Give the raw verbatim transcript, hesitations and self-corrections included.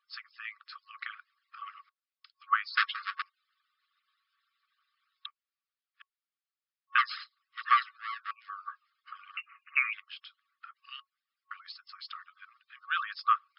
thing to look at. Um, the way such as changed, uh, really since I started, and, and really it's not